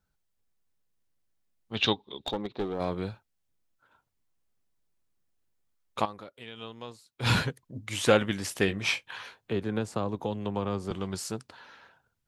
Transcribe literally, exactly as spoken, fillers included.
Ve çok komik de bir abi. Kanka inanılmaz güzel bir listeymiş. Eline sağlık, on numara hazırlamışsın.